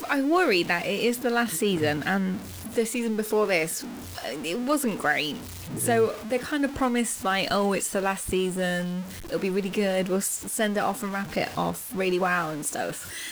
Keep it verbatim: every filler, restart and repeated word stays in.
I worry that it is the last season, and the season before this, it wasn't great. So they kind of promised, like, oh, it's the last season, it'll be really good, we'll send it off and wrap it off really well and stuff.